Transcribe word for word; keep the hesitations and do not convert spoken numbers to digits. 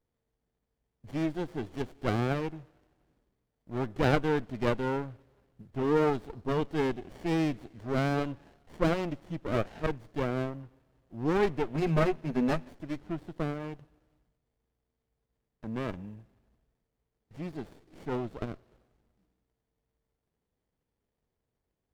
Jesus has just died. We're gathered together, doors bolted, shades drawn, trying to keep our heads down, worried that we might be the next to be crucified. And then Jesus shows up.